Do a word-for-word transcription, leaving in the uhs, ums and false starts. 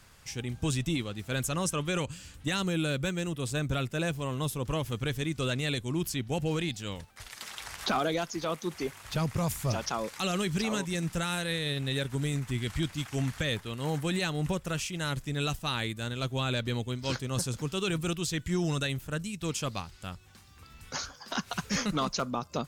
in positivo a differenza nostra, ovvero diamo il benvenuto sempre al telefono al nostro prof preferito Daniele Coluzzi. Buon pomeriggio. Ciao ragazzi, ciao a tutti. Ciao prof. Ciao ciao. Allora noi prima ciao. di entrare negli argomenti che più ti competono vogliamo un po' trascinarti nella faida nella quale abbiamo coinvolto i nostri ascoltatori, ovvero tu sei più uno da infradito o ciabatta? No, ciabatta.